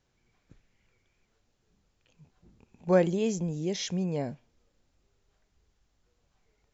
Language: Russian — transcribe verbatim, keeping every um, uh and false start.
болезнь ешь меня